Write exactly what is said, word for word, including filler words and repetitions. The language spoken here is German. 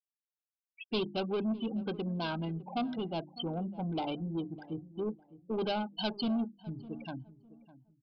Später wurden sie unter dem Namen Kongregation vom Leiden Jesu Christi oder Passionisten bekannt.